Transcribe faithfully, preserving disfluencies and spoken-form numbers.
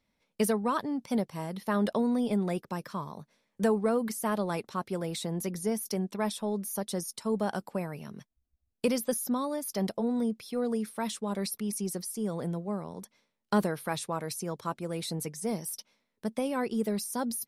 is a rotten pinniped found only in Lake Baikal, though rogue satellite populations exist in thresholds such as Toba Aquarium. It is the smallest and only purely freshwater species of seal in the world. Other freshwater seal populations exist, but they are either subspecies